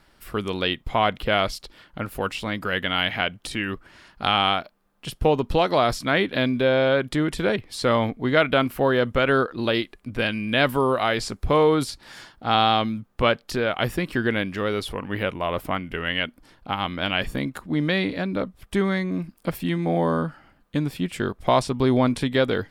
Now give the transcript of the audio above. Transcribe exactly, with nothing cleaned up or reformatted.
for the late podcast. Unfortunately, Greg and I had to uh, just pull the plug last night and uh, do it today. So we got it done for you. Better late than never, I suppose. Um, but uh, I think you're going to enjoy this one. We had a lot of fun doing it. Um, and I think we may end up doing a few more in the future, possibly one together.